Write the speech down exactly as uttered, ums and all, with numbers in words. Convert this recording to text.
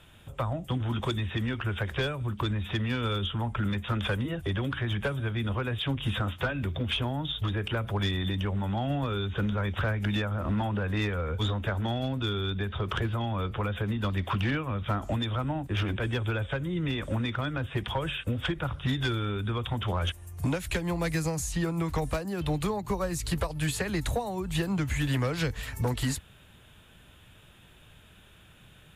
parents. Donc vous le connaissez mieux que le facteur, vous le connaissez mieux euh, souvent que le médecin de famille. Et donc, résultat, vous avez une relation qui s'installe de confiance. Vous êtes là pour les, les durs moments. Euh, ça nous arrive très régulièrement d'aller euh, aux enterrements, de, d'être présent euh, pour la famille dans des coups durs. Enfin, on est vraiment, je ne vais pas dire de la famille, mais on est quand même assez proche. On fait partie de, de votre entourage. Neuf camions magasins sillonnent nos campagnes, dont deux en Corrèze qui partent d'Ussel et trois en Haute-Vienne depuis Limoges. Banquise.